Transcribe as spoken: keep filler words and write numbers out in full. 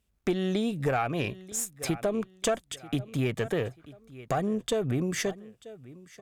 पिल्लीग्रामे स्थितं चर्च् इत्येतत् पञ्चविंशत्